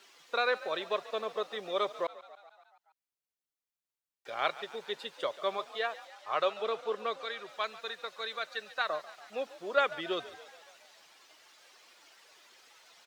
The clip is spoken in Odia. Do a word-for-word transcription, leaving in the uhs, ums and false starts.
ଯାତ୍ରାରେ ପରିବର୍ତ୍ତନ ପ୍ରତି ମୋର କାରଟିକୁ କିଛି ଚକମକିଆ ଆଡମ୍ବରପୂର୍ଣ୍ଣ କରି ରୂପାନ୍ତରିତ କରିବା ଚିନ୍ତାର ମୁଁ ପୁରା ବିରୋଧୀ।